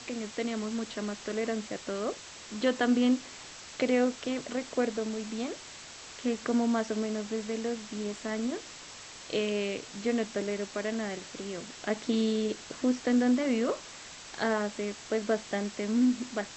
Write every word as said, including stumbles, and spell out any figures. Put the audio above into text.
pequeños teníamos mucha más tolerancia a todo. Yo también creo que recuerdo muy bien que como más o menos desde los diez años eh, yo no tolero para nada el frío. Aquí justo en donde vivo hace pues bastante,